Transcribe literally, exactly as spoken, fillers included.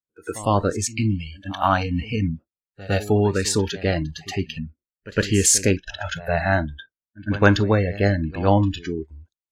but the Father is in me, and I in him. Therefore they sought again to take him, but he escaped out of their hand, and went away again beyond Jordan,